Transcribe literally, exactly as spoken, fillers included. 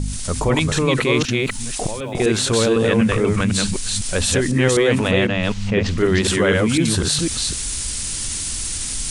According to location, quality of the soil and improvements, a certain area of land has various right of uses.